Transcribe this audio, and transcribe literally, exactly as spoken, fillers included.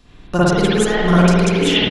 But it was at my dictation.